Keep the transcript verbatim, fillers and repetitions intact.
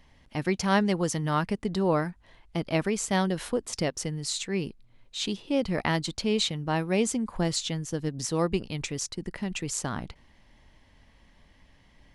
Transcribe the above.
Every time there was a knock at the door, at every sound of footsteps in the street, she hid her agitation by raising questions of absorbing interest to the countryside.